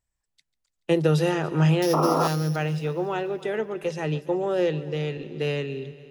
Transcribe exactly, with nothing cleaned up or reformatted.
Entonces, imagínate tú, o sea, me pareció como algo chévere porque salí como del, del, del,